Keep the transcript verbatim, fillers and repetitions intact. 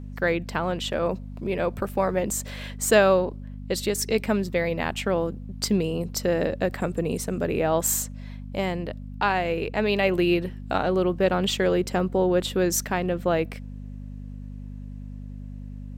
grade talent show, you know, performance. So it's just, it comes very natural to me to accompany somebody else. And I, I mean, I lead uh, a little bit on Shirley Temple, which was kind of like